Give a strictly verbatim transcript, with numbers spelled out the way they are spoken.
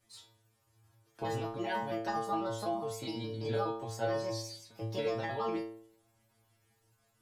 Pues lo que me afecta son los ojos y, y luego pues a veces que quiero dormir.